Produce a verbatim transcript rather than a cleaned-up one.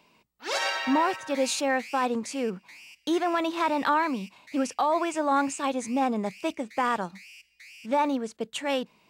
Marth did his share of fighting too. Even when he had an army, he was always alongside his men in the thick of battle. Then he was betrayed